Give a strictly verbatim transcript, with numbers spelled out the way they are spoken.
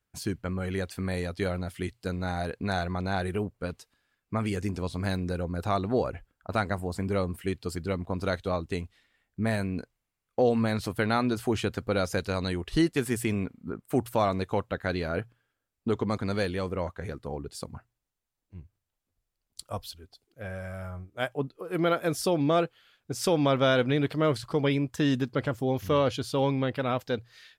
supermöjlighet för mig att göra den här flytten när, när man är i ropet. Man vet inte vad som händer om ett halvår. Att han kan få sin drömflytt och sitt drömkontrakt och allting. Men om Enzo Fernandez fortsätter på det sättet han har gjort hittills i sin fortfarande korta karriär, då kommer man kunna välja och vraka helt och hållet i sommar. Mm. Absolut. Eh, och, och, jag menar, en sommar en sommarvärvning, då kan man också komma in tidigt, man kan få en försäsong, man kan ha haft en